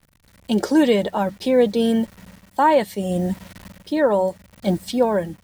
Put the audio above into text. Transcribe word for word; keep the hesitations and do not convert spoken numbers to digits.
Included are pyridine, thiophene, pyrrole, and furan.